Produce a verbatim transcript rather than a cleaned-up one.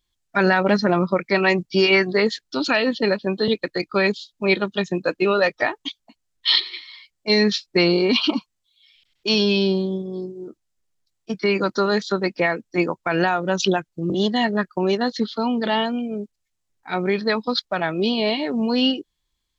palabras a lo mejor que no entiendes. Tú sabes, el acento yucateco es muy representativo de acá. Este, y, y te digo todo esto de que, ah, te digo, palabras, la comida, la comida sí fue un gran abrir de ojos para mí, ¿eh? Muy,